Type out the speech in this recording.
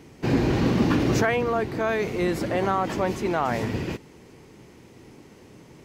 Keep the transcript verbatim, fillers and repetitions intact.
Train loco is N R twenty-nine.